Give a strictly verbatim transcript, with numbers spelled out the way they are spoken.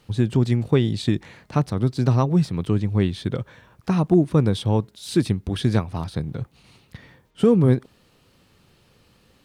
是坐进会议室，他早就知道他为什么坐进会议室的。大部分的时候事情不是这样发生的，所以我们